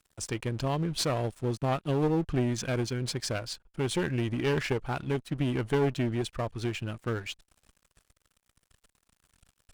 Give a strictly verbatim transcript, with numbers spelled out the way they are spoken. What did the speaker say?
Aztec and Tom himself was not a little pleased at his own success, for certainly the airship had looked to be a very dubious proposition at first.